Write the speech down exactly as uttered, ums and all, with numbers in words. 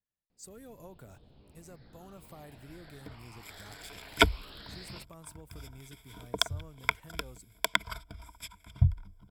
Soyo Oka is a bona fide video game music rockstar. She's responsible for the music behind some of Nintendo's